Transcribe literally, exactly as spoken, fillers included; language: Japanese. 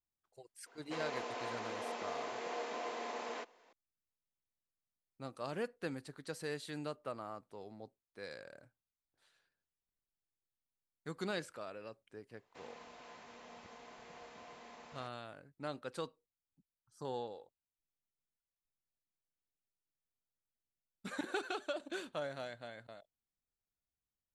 こう作り上げていくじゃないですか。なんかあれってめちゃくちゃ青春だったなと思って。よくないですかあれだって結構。はい。なんかちょっと、そう。はいはいはいはい。